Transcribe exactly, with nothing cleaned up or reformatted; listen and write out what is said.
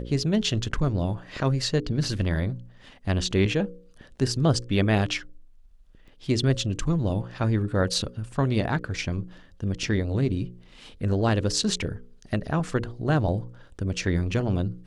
He has mentioned to Twemlow how he said to Missus Veneering, "Anastasia, this must be a match." He has mentioned to Twemlow how he regards Sophronia Akersham, the mature young lady, in the light of a sister, and Alfred Lamel, the mature young gentleman,